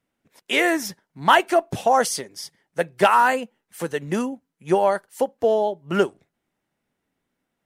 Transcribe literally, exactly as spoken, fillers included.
Is Micah Parsons the guy for the New York Football Blue?